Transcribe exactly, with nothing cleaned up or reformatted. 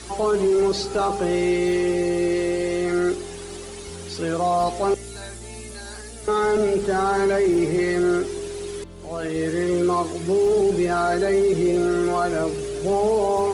مستقيم صراط الذين أنعمت عليهم غير المغضوب عليهم ولا الضالين.